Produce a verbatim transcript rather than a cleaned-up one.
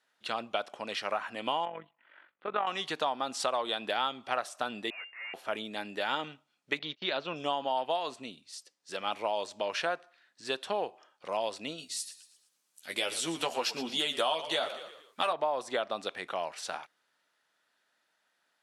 که آن بدکنش رهنمای تو دانی که تا من سراینده ام پرستنده فریننده ام به گیتی از اون نام آواز نیست ز من راز باشد ز تو راز نیست اگر زود و خوشنودی ای دادگر مرا بازگردان ز پیکار سر